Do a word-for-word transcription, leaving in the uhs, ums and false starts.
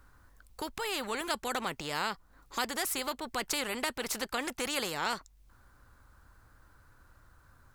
குப்பையை ஒழுங்கா போட மாட்டியா? அதுதான் சிவப்பு பச்சை ரெண்டா பிரிச்சது கண்ணு தெரியலையா?